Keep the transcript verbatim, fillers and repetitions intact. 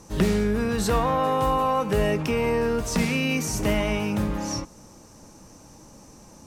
Lose all the guilty stains.